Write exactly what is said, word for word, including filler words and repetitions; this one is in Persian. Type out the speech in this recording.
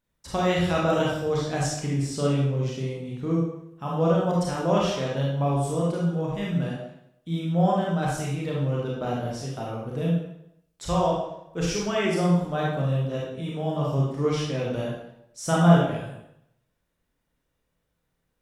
تا خبر خوش از کلیسای مژده نیکو، همواره ما تلاش کردیم موضوعات مهم ایمان مسیحی را مورد بررسی قرار بدیم تا به شما ایزان کمک کنیم در ایمان خود رشد کرده ثمر بیارید.